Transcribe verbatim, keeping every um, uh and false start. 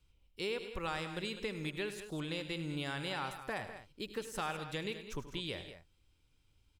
एह् प्राइमरी ते मिडल स्कूलें दे ञ्याणें आस्तै इक सार्वजनक छुट्टी ऐ।